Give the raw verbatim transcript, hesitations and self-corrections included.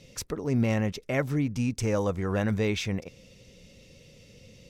Expertly manage every detail of your renovation.